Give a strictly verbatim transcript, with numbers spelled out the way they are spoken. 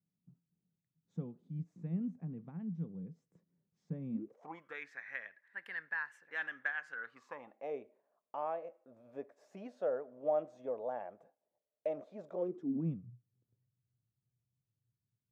So he sends an evangelist saying three days ahead. Like an ambassador. Yeah, an ambassador. He's saying, hey, I, the Caesar wants your land, and he's going to win.